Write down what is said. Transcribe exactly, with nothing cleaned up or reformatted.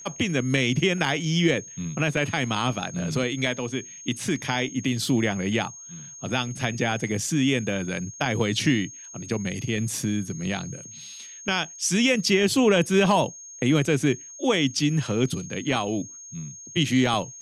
病人每天来医院，嗯、那实在太麻烦了，嗯、所以应该都是一次开一定数量的药，嗯、让参加这个试验的人带回去，你就每天吃怎么样的。那实验结束了之后，因为这是未经核准的药物，嗯、必须要